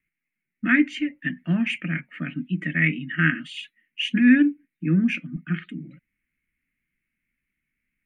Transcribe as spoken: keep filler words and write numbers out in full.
Meitsje in ôfspraak foar in itery yn Haas. Sneon, jonges om acht oere.